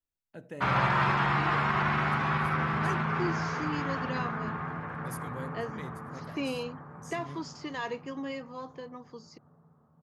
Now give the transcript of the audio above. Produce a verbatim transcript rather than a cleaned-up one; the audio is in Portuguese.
Até. Ai, que giro, adorava. Mas ficou bem bonito, por acaso. Sim, está a funcionar. Aquilo meia volta não funciona.